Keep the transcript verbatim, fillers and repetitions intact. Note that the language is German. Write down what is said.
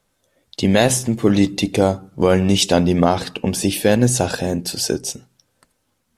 Die meisten Politiker wollen nicht an die Macht, um sich für eine Sache einzusetzen.